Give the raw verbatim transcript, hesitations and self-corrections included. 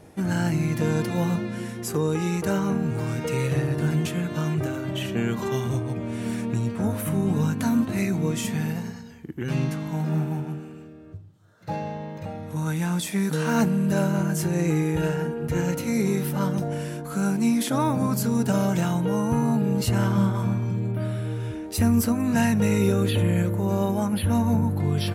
来得多，所以当我跌断翅膀的时候，你不负我，但陪我学忍痛。我要去看的最远的地方，和你手足到了梦想，像从来没有失过望，受过伤。